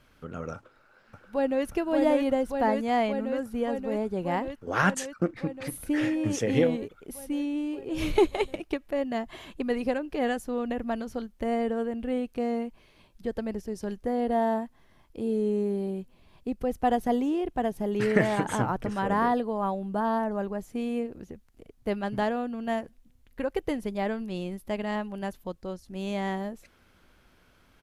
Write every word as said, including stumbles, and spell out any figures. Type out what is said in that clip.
la verdad. Bueno, es que voy Bueno, a es, ir a bueno, es, España en bueno, es, unos días, bueno, voy a es, bueno, llegar. es, ¿What? bueno, es, bueno, es, ¿En Sí, serio? y bueno, es, bueno, sí, qué pena. Y me dijeron que eras un hermano soltero de Enrique. Yo también estoy soltera. Y, y pues para salir, para salir a, a- a Qué tomar fuerte. algo, a un bar o algo así, o sea, te mandaron una, creo que te enseñaron mi Instagram, unas fotos mías.